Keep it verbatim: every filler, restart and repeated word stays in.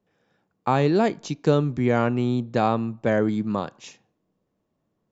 I like Chicken Briyani Dum very much